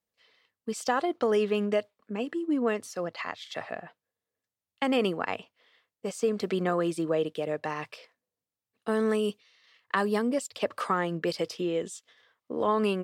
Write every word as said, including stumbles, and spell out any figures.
We started believing that maybe we weren't so attached to her. And anyway, there seemed to be no easy way to get her back. Only our youngest kept crying bitter tears, longing